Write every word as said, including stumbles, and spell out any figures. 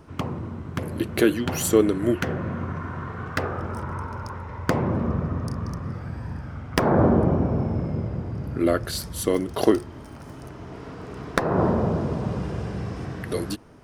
Les cailloux sonnent mous. L'axe sonne creux.